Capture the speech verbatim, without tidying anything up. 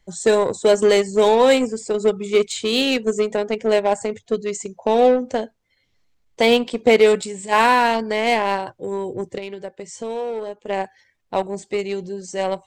o seu, suas lesões, os seus objetivos, então tem que levar sempre tudo isso em conta. Tem que periodizar, né, a- o, o treino da pessoa para alguns períodos ela